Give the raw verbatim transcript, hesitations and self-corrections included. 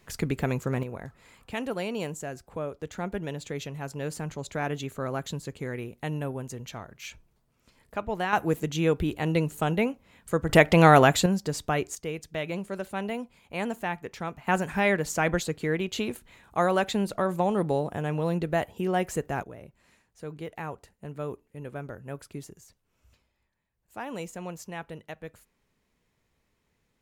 could be coming from anywhere. Ken Delanian says, quote, the Trump administration has no central strategy for election security and no one's in charge. Couple that with the G O P ending funding for protecting our elections despite states begging for the funding, and the fact that Trump hasn't hired a cybersecurity chief, our elections are vulnerable, and I'm willing to bet he likes it that way. So get out and vote in November. No excuses. Finally, someone snapped an epic